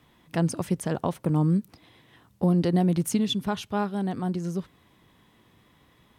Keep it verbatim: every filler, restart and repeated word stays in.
ganz offiziell aufgenommen. Und in der medizinischen Fachsprache nennt man diese Sucht